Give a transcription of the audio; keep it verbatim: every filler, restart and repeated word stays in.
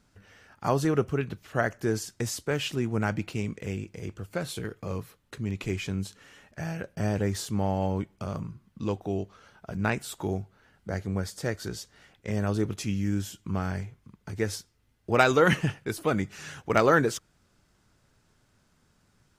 I was able to put it into practice, especially when I became a, a professor of communications at, at a small um, local uh, night school back in West Texas. And I was able to use my, I guess, what I learned, it's funny, what I learned at